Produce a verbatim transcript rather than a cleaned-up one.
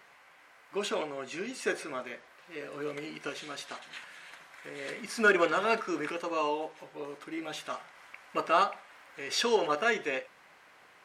ご章のじゅういち節までお読みいたしました。いつもよりも長く御言葉を取りました。また章をまたいで